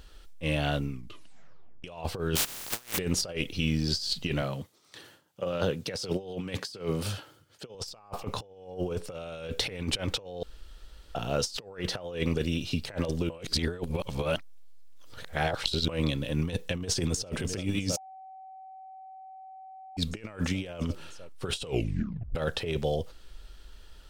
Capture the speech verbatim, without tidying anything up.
and he offers great insight. He's, you know, uh, I guess a little mix of philosophical with uh, tangential uh, storytelling that he, he kind of loses zero of uh, doing and, and, and missing the subject. But he's he's been our G M for so at our table.